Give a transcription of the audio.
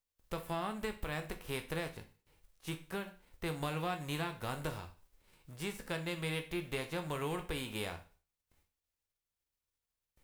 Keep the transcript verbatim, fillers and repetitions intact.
तफान दे परैंत खेतरै च चिक्कड़ ते मलबा निरा गंद हा, जिस कन्नै मेरे ढिड्डै च मरोड़ पेई गेआ।